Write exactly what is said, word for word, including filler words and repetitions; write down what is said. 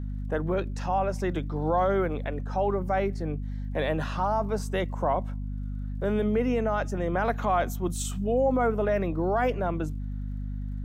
that work tirelessly to grow and, and cultivate and, and, and harvest their crop. Then the Midianites and the Amalekites would swarm over the land in great numbers.